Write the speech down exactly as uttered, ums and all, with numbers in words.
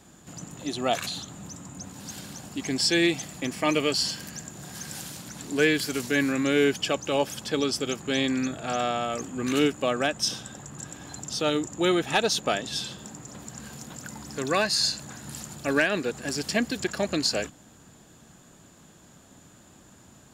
is rats. You can see in front of us leaves that have been removed, chopped off, tillers that have been uh, removed by rats. So where we've had a space, the rice around it has attempted to compensate.